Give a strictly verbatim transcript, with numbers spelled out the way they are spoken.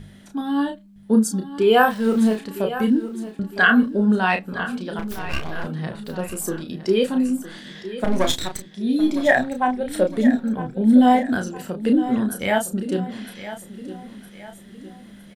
mal uns mit der Hirnhälfte verbinden und dann umleiten auf die rationale Hirnhälfte. Das ist so die Idee von, diesem, von dieser Strategie, die hier angewandt wird, verbinden und umleiten. Also wir verbinden uns erst mit dem